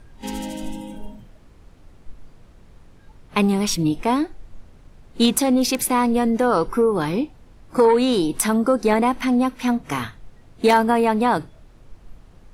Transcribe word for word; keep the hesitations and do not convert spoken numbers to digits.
안녕하십니까? 이천이십사 학년도 구월 고이 전국연합학력평가 영어 영역